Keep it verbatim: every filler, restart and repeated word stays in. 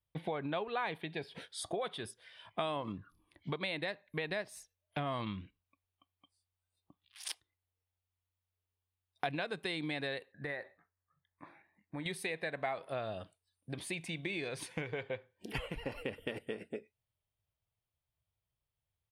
for no life. It just scorches. Um, but man, that man, that's um another thing, man. That that when you said that about uh them C T bills.